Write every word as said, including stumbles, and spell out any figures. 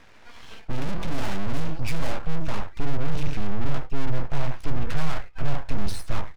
Negli ultimi anni girò infatti numerosi film in parte da cartierista